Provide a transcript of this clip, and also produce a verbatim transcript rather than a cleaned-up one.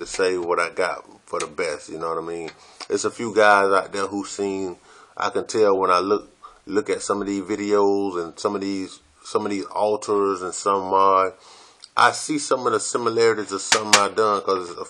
to say what I got for the best. You know what I mean? There's a few guys out there who seem, I can tell when I look look at some of these videos and some of these some of these altars and some uh, I see some of the similarities of some I done, because